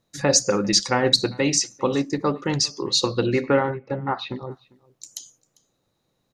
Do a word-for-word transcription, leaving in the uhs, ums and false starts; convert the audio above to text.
manifesto describes the basic political principles of the Liberal International.